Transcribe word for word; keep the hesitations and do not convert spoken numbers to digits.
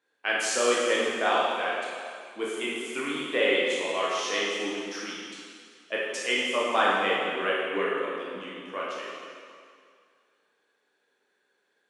And so it came about that, within three days of our shameful retreat, a tenth of my men were at work on the new project.